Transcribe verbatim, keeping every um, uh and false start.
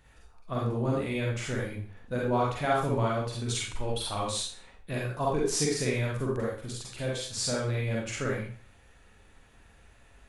on the one a m train, then walked half a mile to Mister Pope's house, and up at six a m for breakfast to catch the seven a m train.